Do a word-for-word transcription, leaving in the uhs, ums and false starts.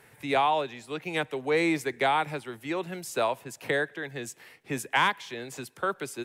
theologies, looking at the ways that God has revealed himself, his character, and his, his actions, his purposes,